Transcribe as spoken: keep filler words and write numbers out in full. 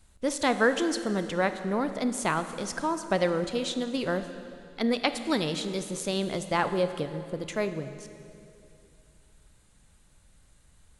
This divergence from a direct north and south is caused by the rotation of the Earth, and the explanation is the same as that we have given for the trade winds.